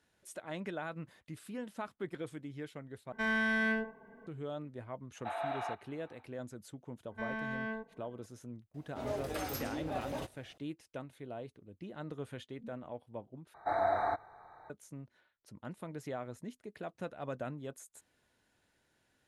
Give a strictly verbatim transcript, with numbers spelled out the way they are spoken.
eingeladen, die vielen Fachbegriffe, die hier schon gefallen sind, zu hören. Wir haben schon vieles erklärt, erklären es in Zukunft auch weiterhin. Ich glaube, das ist ein guter Ansatz. Der eine oder andere versteht dann vielleicht oder die andere versteht dann auch, warum zum Anfang des Jahres nicht geklappt hat, aber dann jetzt